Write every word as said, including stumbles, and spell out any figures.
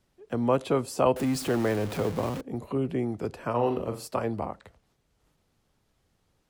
and much of southeastern Manitoba, including the town of Steinbach.